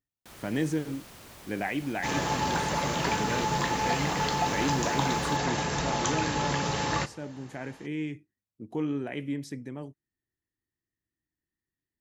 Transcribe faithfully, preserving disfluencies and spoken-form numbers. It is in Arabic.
فنزل للعيب لعيب لعيب لعيب يمسكوا يشجعوا يلا نكسب ومش عارف ايه، وكل لعيب يمسك دماغه